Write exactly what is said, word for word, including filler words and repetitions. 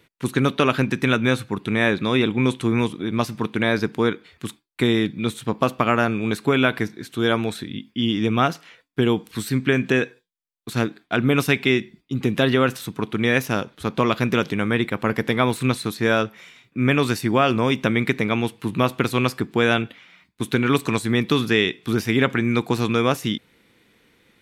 pues que no toda la gente tiene las mismas oportunidades, ¿no? Y algunos tuvimos más oportunidades de poder, pues que nuestros papás pagaran una escuela, que estudiáramos y, y demás, pero pues simplemente, o sea, al menos hay que intentar llevar estas oportunidades a, pues, a toda la gente de Latinoamérica para que tengamos una sociedad menos desigual, ¿no? Y también que tengamos pues más personas que puedan pues tener los conocimientos de, pues, de seguir aprendiendo cosas nuevas y